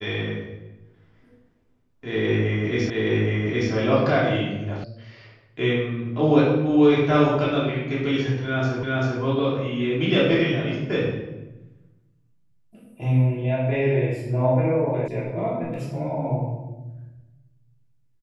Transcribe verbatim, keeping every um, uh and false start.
eh, ese, eso del Oscar y, y la... Em, uh, uh, estaba buscando qué, qué peli se estrenó hace, estrenó hace poco y Emilia Pérez, ¿la viste? Emilia Pérez, no, pero es cierto, es como,